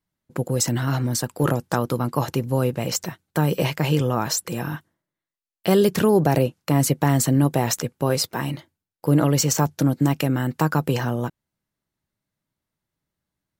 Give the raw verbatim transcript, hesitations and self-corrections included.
pukuisen hahmonsa kurottautuvan kohti voiveista tai ehkä hilloastiaa. Elli Truberg käänsi päänsä nopeasti poispäin, kuin olisi sattunut näkemään takapihalla